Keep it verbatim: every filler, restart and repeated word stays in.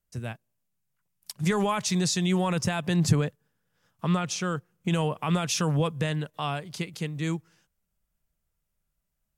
to that. If you're watching this and you want to tap into it, I'm not sure, you know, I'm not sure what Ben uh, can, can do.